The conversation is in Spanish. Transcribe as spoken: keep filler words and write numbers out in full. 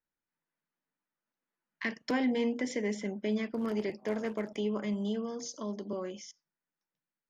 Actualmente se desempeña como director deportivo en Newell's Old Boys.